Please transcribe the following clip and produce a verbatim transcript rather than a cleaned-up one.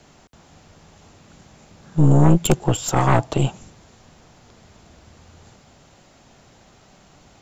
мультик усатый